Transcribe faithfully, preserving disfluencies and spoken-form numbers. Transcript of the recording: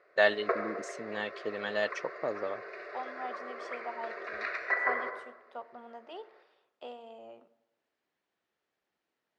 Türklerle ilgili isimler, kelimeler çok fazla var. Onun haricinde bir şey daha ekleyeyim. Sadece Türk toplumunda değil, ee,